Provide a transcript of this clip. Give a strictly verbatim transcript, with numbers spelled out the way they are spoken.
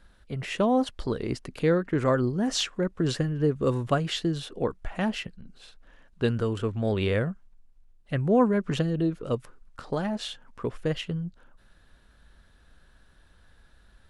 In Shaw's plays, the characters are less representative of vices or passions than those of Molière, and more representative of class, profession,